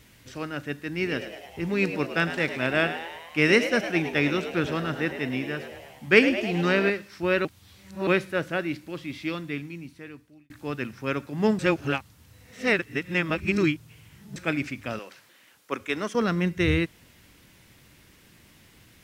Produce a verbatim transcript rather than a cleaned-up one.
personas detenidas. Es muy importante aclarar que de estas treinta y dos personas detenidas, veintinueve fueron puestas a disposición del Ministerio Público del Fuero Común. Ser de Nema Inui descalificador, porque no solamente es